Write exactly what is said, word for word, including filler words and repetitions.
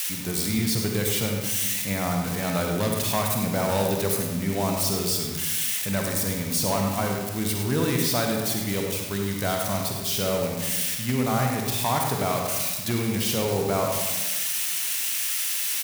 disease of addiction, and and I love talking about all the different nuances and, and everything. And so I'm, I was really excited to be able to bring you back onto the show. And you and I had talked about doing a show about